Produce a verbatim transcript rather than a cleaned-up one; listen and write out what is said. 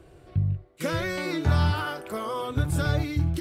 Can't knock on the take.